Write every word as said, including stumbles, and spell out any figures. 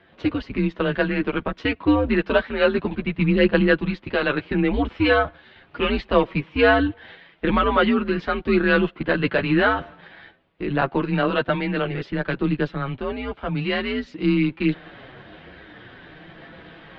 Chicos, sí que he visto al alcalde de Torre Pacheco, directora general de Competitividad y Calidad Turística de la región de Murcia, cronista oficial, hermano mayor del Santo y Real Hospital de Caridad, eh, la coordinadora también de la Universidad Católica San Antonio, familiares eh, que...